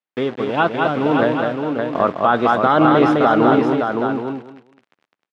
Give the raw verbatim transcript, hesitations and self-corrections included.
बेबुनियाद कानून है और पाकिस्तान में इस कानून